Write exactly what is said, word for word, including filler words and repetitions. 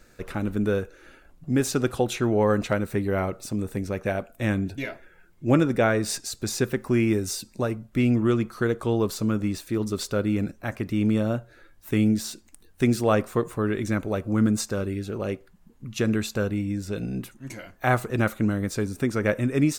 like kind of in the midst of the culture war and trying to figure out some of the things like that. And yeah. one of the guys specifically is like being really critical of some of these fields of study in academia, things things like, for for example, like women's studies or like gender studies and okay. Af- and African American studies and things like that. And, and he's